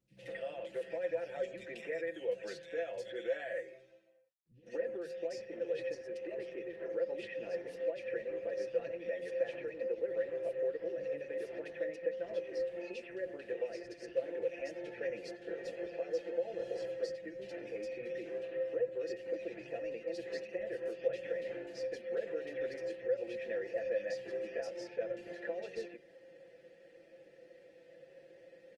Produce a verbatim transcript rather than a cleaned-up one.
Call to find out how you can get into a Bristell today. Redbird Flight Simulations is dedicated to revolutionizing flight training by designing, manufacturing, and delivering affordable and innovative flight training technologies. Each Redbird device is designed to enhance the training experience for pilots of all levels, from students to A T P. Redbird is quickly becoming the industry standard for flight training. Since Redbird introduced its revolutionary F M X in two thousand seven, colleges